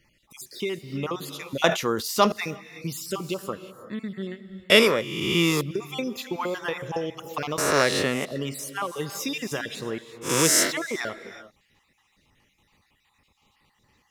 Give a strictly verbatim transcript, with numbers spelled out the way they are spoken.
this kid knows too much or something. He's so different. Mm-hmm. Anyway, he's moving to where they hold the final selection, and he sees actually Wisteria.